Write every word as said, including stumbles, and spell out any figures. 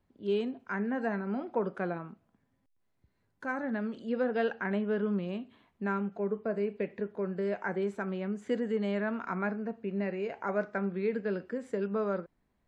ஏன் அன்னதானமும் கொடுக்கலாம். காரணம், இவர்கள் அனைவருமே நாம் கொடுப்பதை பெற்றுக்கொண்டு அதே சமயம் சிறிது நேரம் அமர்ந்த பின்னரே அவர் தம் வீடுகளுக்கு செல்பவர்கள்.